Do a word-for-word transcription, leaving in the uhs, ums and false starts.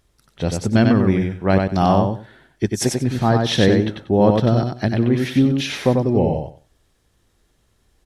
Just the memory, right now, its signified shade, water, and a refuge from the war.